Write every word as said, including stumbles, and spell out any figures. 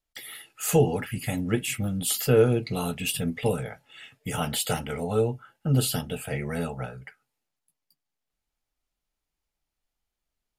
Ford became Richmond's third largest employer, behind Standard Oil and the Santa Fe Railroad.